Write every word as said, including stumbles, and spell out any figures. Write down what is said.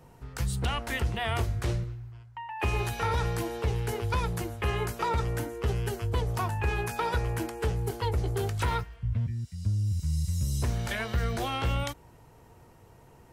Stop it now.